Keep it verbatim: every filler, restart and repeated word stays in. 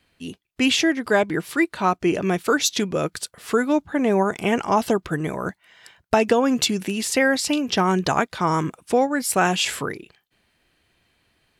Be sure to grab your free copy of my first two books, Frugalpreneur and Authorpreneur, by going to thesarahstjohn.com forward slash free.